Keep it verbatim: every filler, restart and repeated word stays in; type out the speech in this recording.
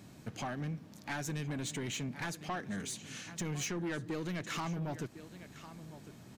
department, as an administration, as partners, to ensure we are building a Commonwealth of